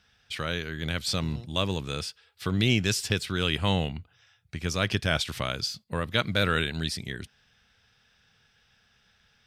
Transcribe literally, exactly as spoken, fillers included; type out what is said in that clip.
right? You're going to have some mm-hmm. level of this. For me, this hits really home because I catastrophize, or I've gotten better at it in recent years.